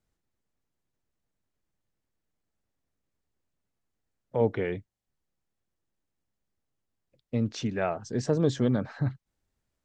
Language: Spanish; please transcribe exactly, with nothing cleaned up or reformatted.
Ok, enchiladas. Esas me suenan.